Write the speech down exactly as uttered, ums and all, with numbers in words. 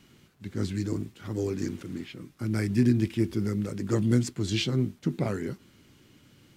because we don't have all the information. And I did indicate to them that the government's position to Paria